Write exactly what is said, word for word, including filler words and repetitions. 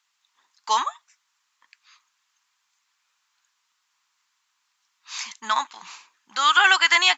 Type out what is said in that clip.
¿Cómo? No, pues, duró lo que tenía